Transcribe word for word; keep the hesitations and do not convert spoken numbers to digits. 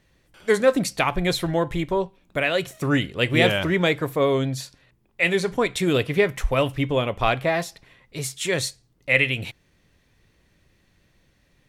There's nothing stopping us from more people, but I like three. Like, we yeah. have three microphones. And there's a point, too. Like, if you have twelve people on a podcast, it's just editing.